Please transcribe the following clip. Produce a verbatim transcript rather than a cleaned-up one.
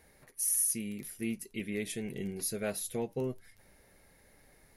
Black Sea Fleet Aviation in Sevastopol.